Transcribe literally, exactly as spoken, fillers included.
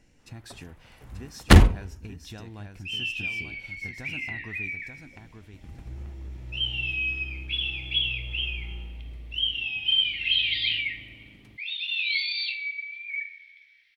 texture. This stick has a gel-like consistency that doesn't aggravate. That doesn't aggravate.